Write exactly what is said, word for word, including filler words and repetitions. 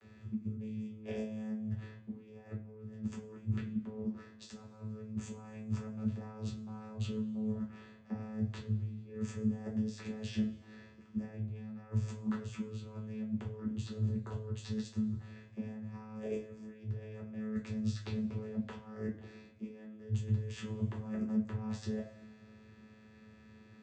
In the end, we had more than forty people, some of them flying from a thousand miles or more, had to be here for that discussion. Again, our focus was on the importance of the court system and how everyday Americans can play a part in the judicial appointment process.